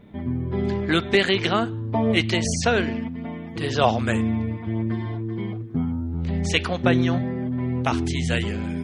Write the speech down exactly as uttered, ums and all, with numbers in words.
Le pèlerin était seul désormais. Ses compagnons partis ailleurs.